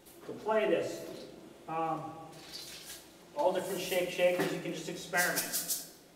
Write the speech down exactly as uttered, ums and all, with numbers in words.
to play this. Um, all different shake shakers, you can just experiment.